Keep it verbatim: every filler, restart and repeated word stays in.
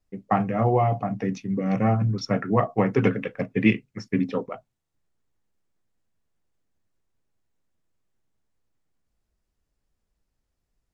Pandawa, Pantai Jimbaran, Nusa Dua, wah itu dekat-dekat, jadi mesti dicoba.